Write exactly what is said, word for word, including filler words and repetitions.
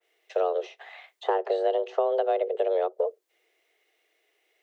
olur. Şarkıcıların çoğunda böyle bir durum yok mu?